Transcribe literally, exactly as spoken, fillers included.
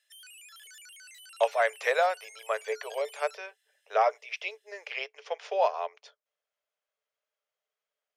Auf einem Teller, den niemand weggeräumt hatte, lagen die stinkenden Gräten vom Vorabend.